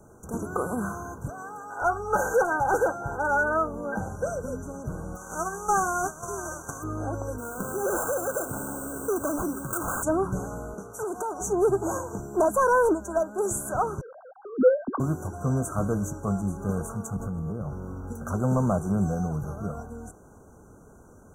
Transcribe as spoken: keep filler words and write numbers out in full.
dariku ya. Amma, Amma, Amma. 부당한 일이 없어. 당신이 나 사랑하는 줄 알겠어. 여기 덕평역 사백이십 번지 일대 삼천평인데요. 가격만 맞으면 내놓으려고요.